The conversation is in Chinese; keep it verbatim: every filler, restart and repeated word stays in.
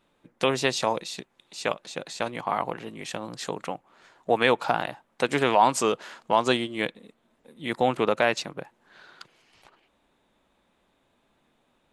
都是些小小小小小女孩儿或者是女生受众。我没有看呀，它就是王子王子与女与公主的爱情呗。